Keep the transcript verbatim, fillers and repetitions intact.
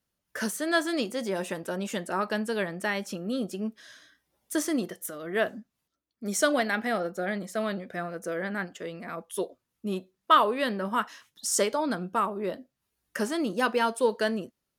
可是那是你自己的选择，你选择要跟这个人在一起，你已经这是你的责任，你身为男朋友的责任，你身为女朋友的责任，那你就应该要做。你抱怨的话谁都能抱怨，可是你要不要做跟你